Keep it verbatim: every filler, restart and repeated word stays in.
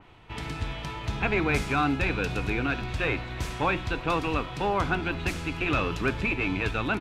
Heavyweight John Davis of the United States hoists a total of four hundred sixty kilos, repeating his Olympic